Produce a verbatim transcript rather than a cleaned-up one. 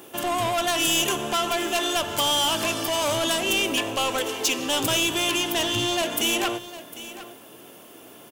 போல இருப்பவள் வெல்ல பாகை போல இனிப்பவள் சின்னமை வெடி மெல்ல தீரம்